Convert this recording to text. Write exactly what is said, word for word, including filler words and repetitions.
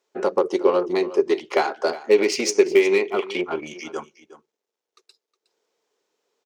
particolarmente delicata e resiste bene al clima rigido.